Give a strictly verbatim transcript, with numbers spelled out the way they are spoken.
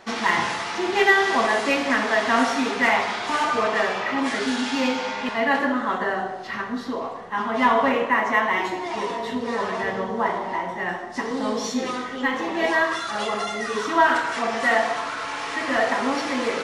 精彩！今天呢，我们非常的高兴，在花博的开幕的第一天，来到这么好的场所，然后要为大家来演出我们的龙婉兰的掌中戏。那今天呢，呃，我们也希望我们的这个掌中戏的演